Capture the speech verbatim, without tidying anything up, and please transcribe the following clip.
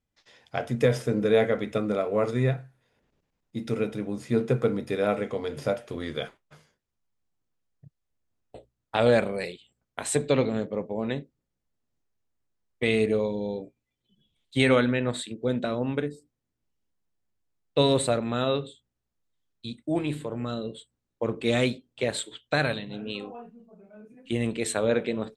A ti te ascenderé a capitán de la guardia y tu retribución te permitirá recomenzar tu vida. A ver, rey, acepto lo que me propone, pero quiero al menos cincuenta hombres, todos armados y uniformados, porque hay que asustar al enemigo. Tienen que saber que nuestro